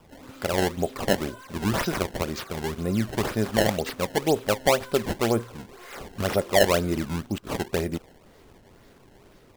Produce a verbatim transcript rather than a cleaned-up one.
Král Mokřadu, když se zakladiskavost není přesně známost, napadlo v patnáctém století. Na zakládání rybníku se tehdy